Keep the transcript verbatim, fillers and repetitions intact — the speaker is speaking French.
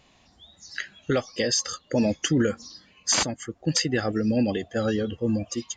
L'orchestre, pendant tout le, s'enfle considérablement dans les périodes romantique.